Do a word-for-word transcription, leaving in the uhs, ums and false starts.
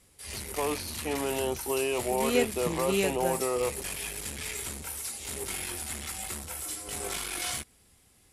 Posthumously awarded the Russian Order of